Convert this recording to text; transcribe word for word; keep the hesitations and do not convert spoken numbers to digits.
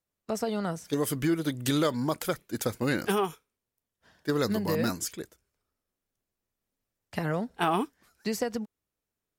Vad sa Jonas? Ska det vara förbjudet att glömma tvätt i tvättmaskinen? Ja. Det är väl ändå Men bara du... mänskligt. Karo? Ja? Du sätter